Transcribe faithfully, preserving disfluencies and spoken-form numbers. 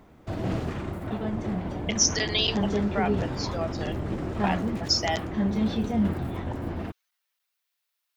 It's the name of the prophet's daughter, Fatima said.